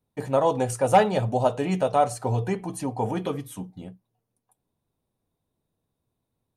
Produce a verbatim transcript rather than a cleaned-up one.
В цих народних сказаннях богатирі татарського типу цілковито відсутні.